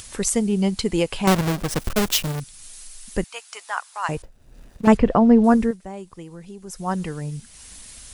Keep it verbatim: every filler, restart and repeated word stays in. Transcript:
for sending into the academy was approaching, but Dick did not write, and I could only wonder vaguely where he was wandering.